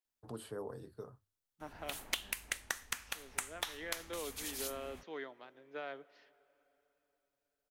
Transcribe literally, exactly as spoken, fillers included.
不缺我一个。哈哈，确实，但每个人都有自己的作用吧，能在